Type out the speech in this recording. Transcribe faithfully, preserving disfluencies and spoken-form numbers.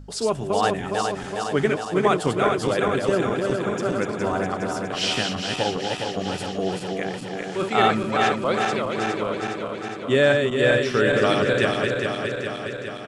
Also, up a line out. We're gonna, we might talk about it later. But Red line out is a sham follow almost all of the game. Well, if you're going to both, yeah, yeah, true. But I doubt it.